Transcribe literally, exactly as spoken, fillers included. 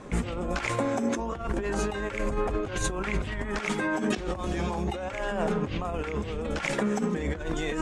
Pour apaiser la solitude, j'ai rendu mon père malheureux, mais gagné